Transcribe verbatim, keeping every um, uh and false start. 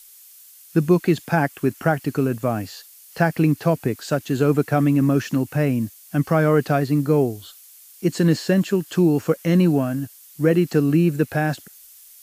The book is packed with practical advice, tackling topics such as overcoming emotional pain and prioritizing goals. It's an essential tool for anyone ready to leave the past